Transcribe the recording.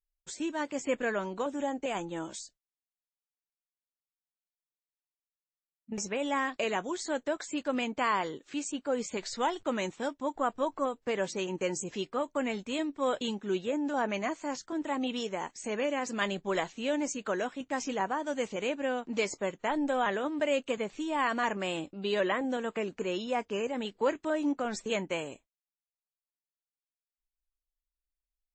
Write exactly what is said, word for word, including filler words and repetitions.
exclusiva que se prolongó durante años. Desvela, el abuso tóxico mental, físico y sexual comenzó poco a poco, pero se intensificó con el tiempo, incluyendo amenazas contra mi vida, severas manipulaciones psicológicas y lavado de cerebro, despertando al hombre que decía amarme, violando lo que él creía que era mi cuerpo inconsciente.